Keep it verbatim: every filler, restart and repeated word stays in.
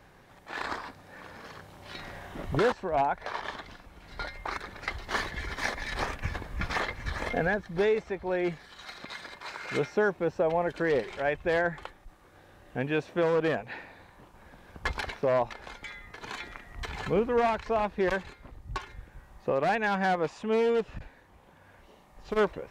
this rock, and that's basically the surface I want to create right there, and just fill it in. So I'll move the rocks off here so that I now have a smooth surface.